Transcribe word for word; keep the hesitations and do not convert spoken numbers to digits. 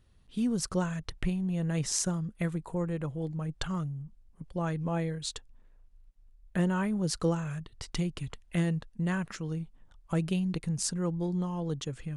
"He was glad to pay me a nice sum every quarter to hold my tongue," replied Myers, "and I was glad to take it, and, naturally, I gained a considerable knowledge of him.